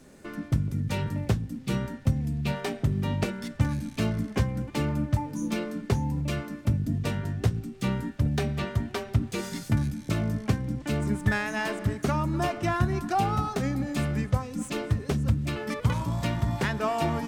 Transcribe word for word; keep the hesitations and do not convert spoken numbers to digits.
Since man has become mechanical in his devices, and all